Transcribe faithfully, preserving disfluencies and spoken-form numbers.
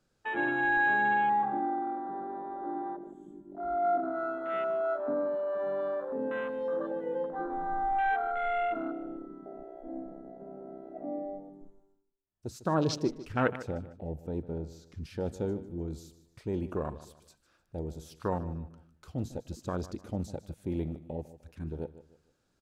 The stylistic character of Weber's concerto was clearly grasped. There was a strong concept, a stylistic concept, a feeling of the candidate